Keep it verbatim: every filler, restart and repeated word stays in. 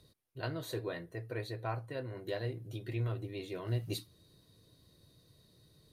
L'anno seguente prese parte al mondiale di prima divisione disputato in Argentina.